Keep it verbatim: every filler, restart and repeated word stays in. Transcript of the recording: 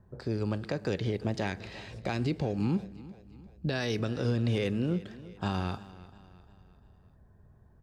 คือมันก็เกิดเหตุมาจากการที่ผมได้บังเอิญเห็น